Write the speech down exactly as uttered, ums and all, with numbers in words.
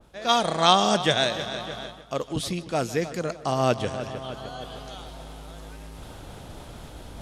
का राज है और उसी का जिक्र आज है।